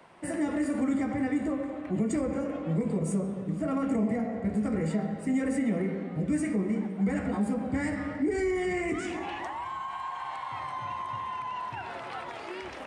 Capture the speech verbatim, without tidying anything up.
Mi ha preso colui che ha appena vinto un concerto, un concorso di tutta la Valtrompia per tutta Brescia. Signore e signori, in due secondi un bel applauso per Mitch!